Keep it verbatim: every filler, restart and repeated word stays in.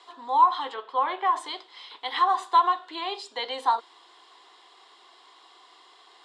more hydrochloric acid and have a stomach pH that is a